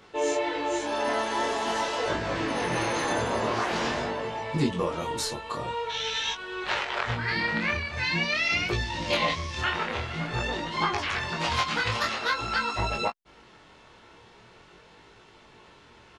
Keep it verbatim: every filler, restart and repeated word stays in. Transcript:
Vigy balra húszokkal.